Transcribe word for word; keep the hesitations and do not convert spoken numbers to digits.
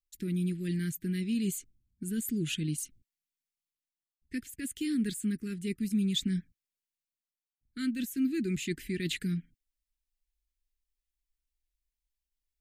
что они невольно остановились, заслушались. Как в сказке Андерсона, Клавдия Кузьминишна. Андерсон выдумщик, Фирочка.